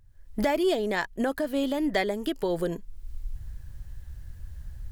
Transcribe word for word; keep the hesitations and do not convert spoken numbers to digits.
దఱియైన నొకవేళఁ దలఁగి పోవున్.